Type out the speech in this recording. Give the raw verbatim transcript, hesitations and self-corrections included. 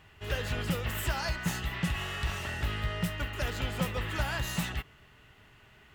Pleasures of sight, the pleasures of the flesh.